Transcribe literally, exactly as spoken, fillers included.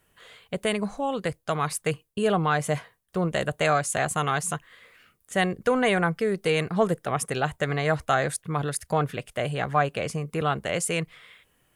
Ettei niin kuin holtittomasti ilmaise tunteita teoissa ja sanoissa. Sen tunnejunan kyytiin holtittomasti lähteminen johtaa just mahdollisesti konflikteihin ja vaikeisiin tilanteisiin.